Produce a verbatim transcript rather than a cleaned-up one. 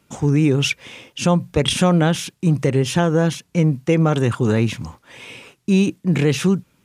judíos, son personas interesadas en temas de judaísmo. Y resulta